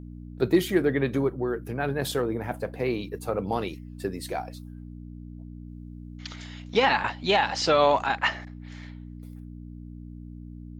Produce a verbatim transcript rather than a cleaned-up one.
But this year they're going to do it where they're not necessarily going to have to pay a ton of money to these guys. Yeah, yeah. So I,